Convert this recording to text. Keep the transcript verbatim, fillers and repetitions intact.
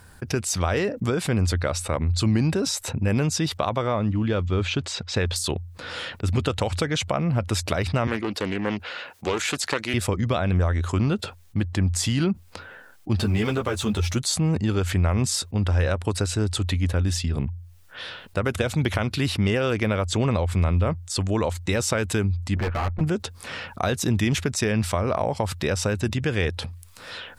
heute zwei Wölfinnen zu Gast haben. Zumindest nennen sich Barbara und Julia Wolfschütz selbst so. Das Mutter-Tochter-Gespann hat das gleichnamige Unternehmen Wolfschütz K G vor über einem Jahr gegründet, mit dem Ziel, Unternehmen dabei zu unterstützen, ihre Finanz- und H R-Prozesse zu digitalisieren. Dabei treffen bekanntlich mehrere Generationen aufeinander, sowohl auf der Seite, die beraten wird, als in dem speziellen Fall auch auf der Seite, die berät.